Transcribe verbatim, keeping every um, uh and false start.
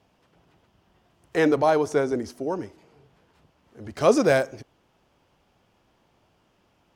And the Bible says, and he's for me. And because of that,